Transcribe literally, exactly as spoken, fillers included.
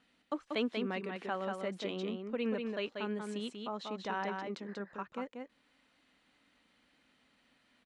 "Oh, thank you, my good fellow," said Jane, putting the plate on the seat while she dived into her pocket.